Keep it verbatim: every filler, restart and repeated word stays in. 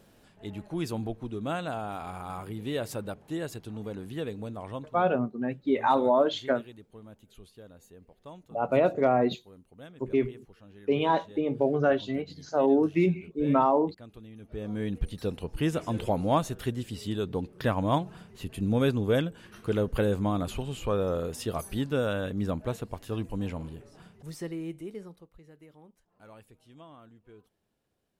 Et du coup, ils ont beaucoup de mal à, à arriver à s'adapter à cette nouvelle vie avec moins d'argent. Preparando, né, que a lógica vai atrás, porque tem, a, tem bons agentes de saúde e maus. Quand on est une P M E, une petite entreprise, en trois mois, c'est très difficile. Donc clairement, c'est une mauvaise nouvelle que le prélèvement à la source soit si rapide, mis en place à partir du premier janvier. Vous allez aider les entreprises adhérentes ? Alors effectivement, l'U P E